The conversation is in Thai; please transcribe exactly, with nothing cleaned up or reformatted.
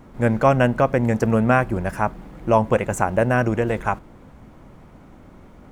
เงินก้อนนั้นก็เป็นเงินจำนวนมากอยู่นะครับลองเปิดเอกสารด้านหน้าดูได้เลยครับ